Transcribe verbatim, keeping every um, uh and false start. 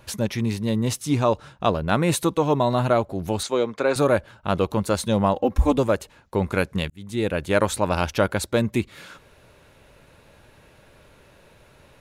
Snečiny z nej nestíhal, ale namiesto toho mal nahrávku vo svojom trezore a dokonca s ňou mal obchodovať, konkrétne vydierať Jaroslava Haščáka z Penty.